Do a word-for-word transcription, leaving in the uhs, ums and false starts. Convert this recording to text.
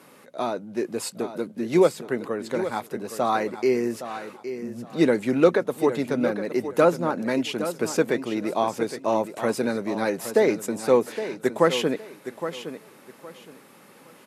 Uh, the, the, the, the U S Supreme Court is going to have to decide is, you know, if you look at the fourteenth Amendment, it does not mention specifically the office of President of the United States. And so the question, the question